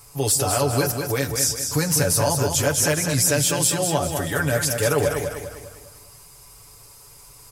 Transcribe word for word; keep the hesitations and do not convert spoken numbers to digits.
Style with Quince. Quince has all the jet-setting essentials you'll want for your next getaway.